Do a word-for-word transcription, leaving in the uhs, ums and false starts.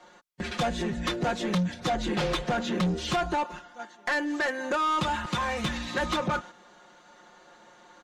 Touch it, touch it, touch it, touch it. Shut up and bend over. I let your back.